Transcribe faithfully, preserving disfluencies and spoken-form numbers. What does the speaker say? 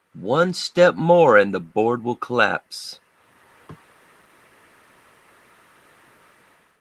One step more and the board will collapse.